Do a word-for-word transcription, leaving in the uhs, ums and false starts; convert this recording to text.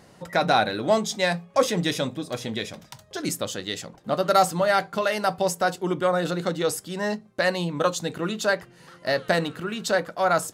Darrell. Łącznie osiemdziesiąt plus osiemdziesiąt, czyli sto sześćdziesiąt. No to teraz moja kolejna postać ulubiona, jeżeli chodzi o skiny. Penny Mroczny Króliczek, Penny Króliczek oraz